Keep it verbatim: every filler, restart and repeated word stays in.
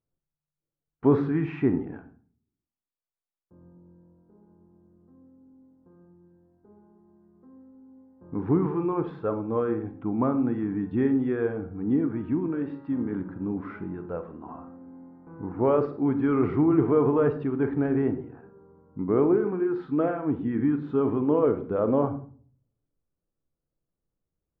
Посвящение. Вы вновь со мной, туманное видение, мне в юности мелькнувшее давно. Вас удержу ль во власти вдохновения? Былым ли снам явиться вновь дано?